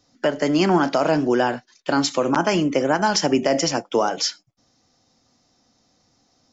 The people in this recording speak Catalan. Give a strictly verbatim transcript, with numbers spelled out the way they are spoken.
Pertanyien a una torre angular, transformada i integrada als habitatges actuals.